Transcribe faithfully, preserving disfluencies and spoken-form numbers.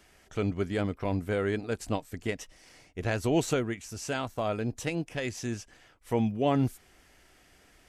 With the Omicron variant, let's not forget, it has also reached the South Island. ten cases from one